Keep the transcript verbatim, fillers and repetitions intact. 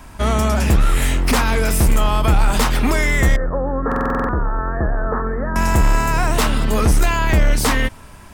Когда снова мы